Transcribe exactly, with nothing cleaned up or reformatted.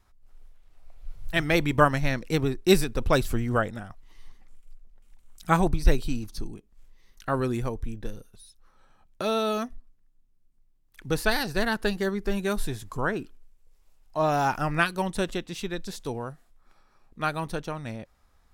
And maybe Birmingham it was, isn't the place for you right now. I hope you take heed to it. I really hope he does. Uh, besides that, I think everything else is great. Uh, I'm not going to touch at the shit at the store. I'm not going to touch on that.